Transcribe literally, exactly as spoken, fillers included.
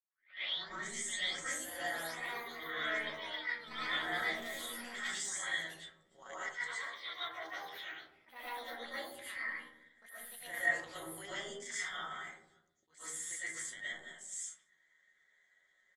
That the wait time was six minutes.